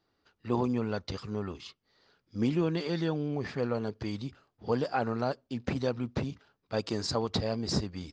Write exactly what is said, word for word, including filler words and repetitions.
le ho nyolla technology. Milione e le nngwe feelwana pedi ho leano la E P W P bakeng sa ho theha mesebetsi.